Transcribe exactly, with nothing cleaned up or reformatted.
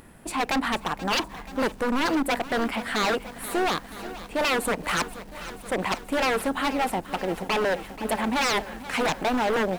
ใช้การผ่าตัดเนาะเหล็กตัวนี้มันจะเป็นคล้ายๆเสื้อที่เราสวมทับสวมทับที่เราเสื้อผ้าที่เราใส่ปกติทุกวันเลยมันจะทำให้เราขยับได้น้อยลง